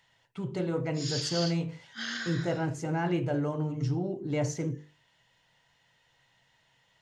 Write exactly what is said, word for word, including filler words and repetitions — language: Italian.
Tutte le organizzazioni internazionali dall'ONU in giù le ha sempre